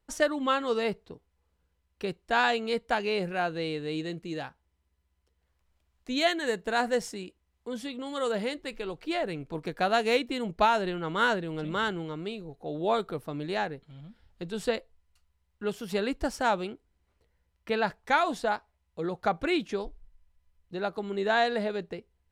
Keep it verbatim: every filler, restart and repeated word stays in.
ser humano de esto que está en esta guerra de, de identidad tiene detrás de sí un sinnúmero de gente que lo quieren, porque cada gay tiene un padre, una madre, un sí. hermano, un amigo, coworker, familiares. Uh-huh. Entonces, los socialistas saben que las causas o los caprichos de la comunidad L G B T